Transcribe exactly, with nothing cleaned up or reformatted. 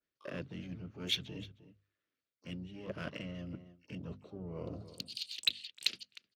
at the university, and here I am in the choral